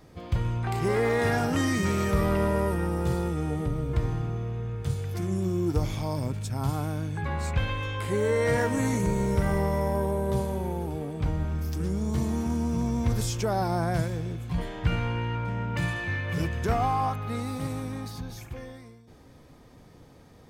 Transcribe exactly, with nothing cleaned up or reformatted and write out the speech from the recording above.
Carry on through the hard times. Carry on through the strife. The darkness is fading.